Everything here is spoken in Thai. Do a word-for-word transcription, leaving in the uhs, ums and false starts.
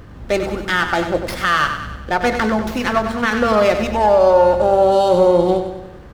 เป็นคุณอาไปหกฉากแล้วเป็นอารมณ์ซีนอารมณ์ทั้งนั้นเลยอ่ะพี่โบโอ้